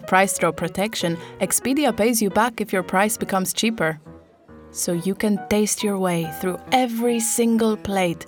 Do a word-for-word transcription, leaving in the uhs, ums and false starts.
Price Drop Protection, Expedia pays you back if your price becomes cheaper. So you can taste your way through every single plate